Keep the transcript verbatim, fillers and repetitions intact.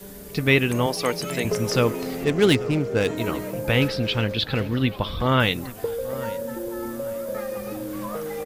activated and all sorts of things. And so it really seems that, you know, banks in China are just kind of really behind